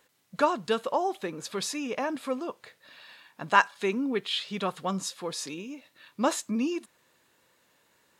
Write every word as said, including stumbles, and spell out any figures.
God doth all things foresee and forelook, and that thing which he doth once foresee must needs